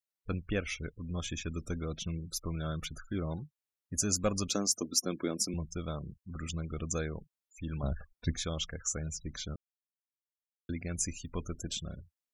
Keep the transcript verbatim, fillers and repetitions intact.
Ten pierwszy odnosi się do tego, o czym wspomniałem przed chwilą i co jest bardzo często występującym motywem w różnego rodzaju filmach czy książkach science fiction. Inteligencje hipotetyczne,